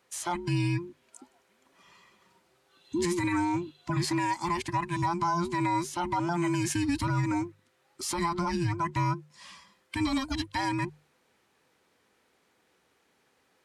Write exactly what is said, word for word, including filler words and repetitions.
ਸਾਡੀ ਜਿਸ ਦਿਨ ਪੁਲਿਸ ਨੇ ਅਰੈਸਟ ਕਰਕੇ ਲਿਆਂਦਾ ਉਸ ਦਿਨ ਸਾਡਾ ਮਨ ਨਹੀਂ ਸੀ ਵੀ ਚਲੋ ਇਹਨੂੰ ਸਜ਼ਾ ਦਵਾਈਏ, ਬਟ ਕਿੰਨੇ ਨੇ ਕੁਝ ਟਾਈਮ